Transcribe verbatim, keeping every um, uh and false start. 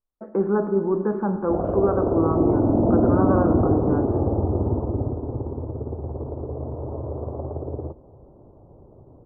És l'atribut de Santa Úrsula de Colònia, patrona de la localitat.